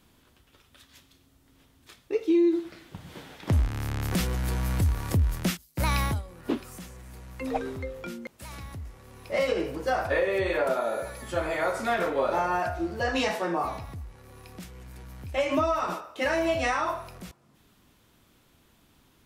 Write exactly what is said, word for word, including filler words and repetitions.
Thank you. Hey, what's up? Hey, uh, you trying to hang out tonight or what? Uh, let me ask my mom. Hey, Mom, can I hang out?